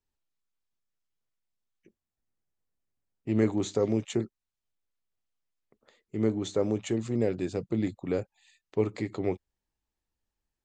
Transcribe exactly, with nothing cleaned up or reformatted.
Y me gusta mucho, el- y me gusta mucho el final de esa película porque como